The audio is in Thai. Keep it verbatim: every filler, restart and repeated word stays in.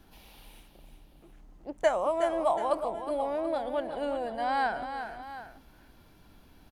แต่ว่ามันบอกว่ากับกูไม่เหมือนคนอื่นน่ะ